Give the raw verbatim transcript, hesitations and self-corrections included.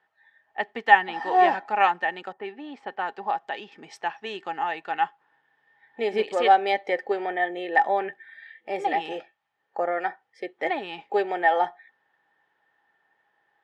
että pitää niinku jäädä karanteeniin kotiin viisisataatuhatta ihmistä viikon aikana. Niin, sit niin, voi sit... vaan miettiä, että kuinka monella niillä on ensinnäkin niin. korona, sitten niin. kuinka monella